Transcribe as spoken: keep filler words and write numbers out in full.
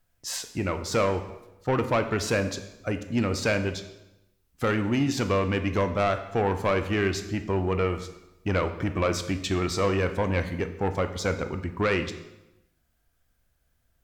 You know, so four to five percent, I, you know, sounded very reasonable. Maybe going back four or five years, people would have, you know, people I speak to would say, oh yeah, if only I could get four or five percent, that would be great.